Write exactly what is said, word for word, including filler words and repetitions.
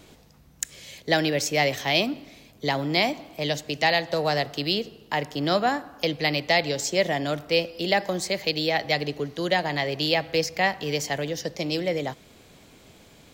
La Universidad de Jaén, la UNED, el Hospital Alto Guadalquivir, Arquinova, el Planetario Sierra Norte y la Consejería de Agricultura, Ganadería, Pesca y Desarrollo Sostenible de la